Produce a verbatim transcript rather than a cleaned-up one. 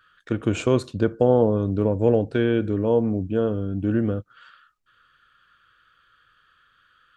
quelque chose qui dépend euh, de la volonté de l'homme ou bien euh, de l'humain.